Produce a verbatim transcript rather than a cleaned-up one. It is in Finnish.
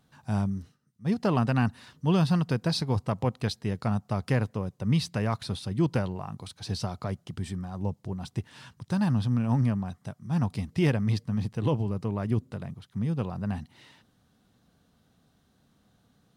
Ähm, me jutellaan tänään, mulle on sanottu, että tässä kohtaa podcastia kannattaa kertoa, että mistä jaksossa jutellaan, koska se saa kaikki pysymään loppuun asti. Mutta tänään on semmoinen ongelma, että mä en oikein tiedä, mistä me sitten lopulta tullaan juttelemaan, koska me jutellaan tänään